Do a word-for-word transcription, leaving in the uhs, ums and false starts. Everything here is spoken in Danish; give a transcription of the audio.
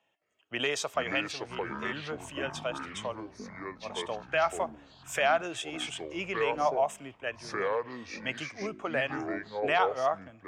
Vi læser fra Johannes elleve, fireoghalvtreds til tolv, hvor der står: Derfor færdedes Jesus ikke længere offentligt blandt jøderne, men gik ud på landet nær ørkenen